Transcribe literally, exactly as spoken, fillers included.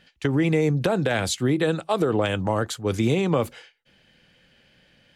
to rename Dundas Street and other landmarks with the aim of